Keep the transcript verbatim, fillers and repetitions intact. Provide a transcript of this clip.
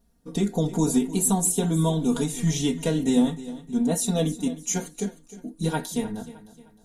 Composée essentiellement de réfugiés chaldéens de nationalité turque ou irakienne.